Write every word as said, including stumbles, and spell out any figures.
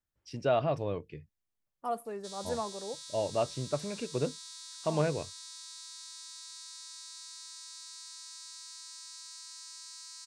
진짜 하나 더 넣어볼게. 알았어, 이제 어, 마지막으로. 어, 나 지금 딱 생각했거든? 한번 어. 해봐.